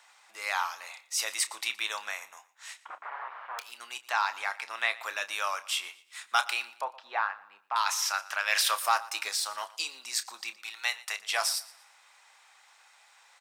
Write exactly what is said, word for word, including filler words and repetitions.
ideale, sia discutibile o meno, in un'Italia che non è quella di oggi, ma che in pochi anni passa attraverso fatti che sono indiscutibilmente già